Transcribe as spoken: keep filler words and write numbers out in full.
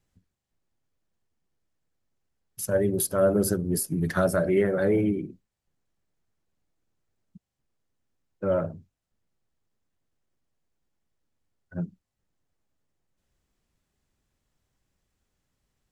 सारी मुस्कानों से मिस- मिठास आ रही है भाई। हाँ। हाँ।